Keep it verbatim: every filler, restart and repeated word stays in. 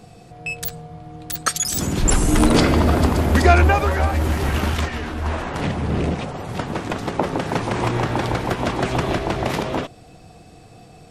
We got another guy!